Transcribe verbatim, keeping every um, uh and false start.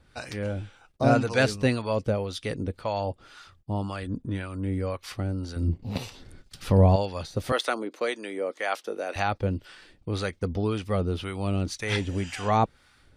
Yeah. Uh, the best thing about that was getting to call all my, you know, New York friends, and for all of us. The first time we played New York after that happened, it was like the Blues Brothers. We went on stage, we dropped